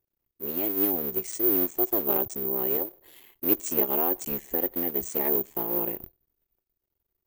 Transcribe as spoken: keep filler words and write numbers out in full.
mi yal yiwen deg-sen yufa tabrat n wayeḍ, mi tt-yeɣra ad tt-yeffer akken ad as-iɛiwed taɣuri.